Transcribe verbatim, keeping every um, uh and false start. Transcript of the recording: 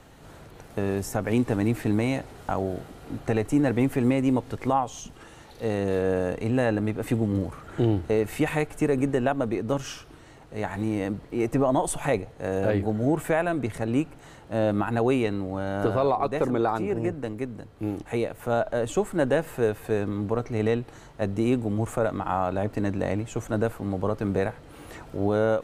سبعين ثمانين بالمية او ثلاثين أربعين بالمية دي ما بتطلعش الا لما يبقى في جمهور. م. في حاجات كتيره جدا اللاعب ما بيقدرش يعني تبقى ناقصه حاجه. أيوة. الجمهور فعلا بيخليك معنويا وتطلع اكتر من اللي عندك كتير جدا جدا حقيقه. فشفنا ده في في مباراه الهلال قد ايه الجمهور فرق مع لعيبه النادي الاهلي، شفنا ده في مباراه امبارح،